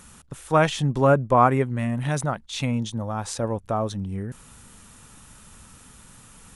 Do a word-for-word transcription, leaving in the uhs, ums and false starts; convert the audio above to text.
The flesh and blood body of man has not changed in the last several thousand years.